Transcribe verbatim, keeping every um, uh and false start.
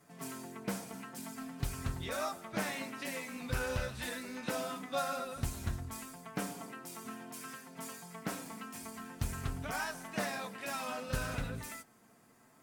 You're painting versions of us, pastel colors.